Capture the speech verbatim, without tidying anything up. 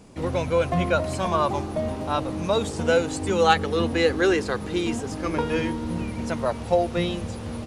We're gonna go and pick up some of them, uh, but most of those still like a little bit. Really, it's our peas that's coming due and some of our pole beans.